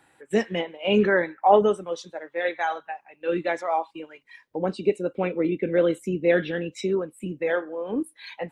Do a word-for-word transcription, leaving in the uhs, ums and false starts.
resentment and anger and all those emotions that are very valid that I know you guys are all feeling. But once you get to the point where you can really see their journey too and see their wounds and